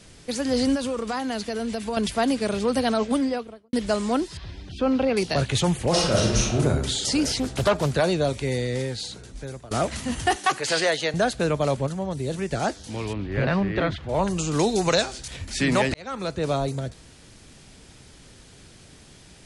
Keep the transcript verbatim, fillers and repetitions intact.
Aquestes llegendes urbanes que tanta por ens fan i que resulta que en algun lloc recòndit del món són realitat. Perquè són fosques, obscures. Sí, sí. Tot el contrari del que és Pedro Palau. Aquestes llegendes, Pedro Palau Pons, molt bon dia, és veritat? Molt bon dia, Tenen sí. un trasfons lúgubre. Sí, no pega amb la teva imatge.